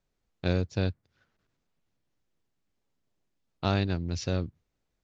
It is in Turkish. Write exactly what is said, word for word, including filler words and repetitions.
Evet, evet. Aynen, mesela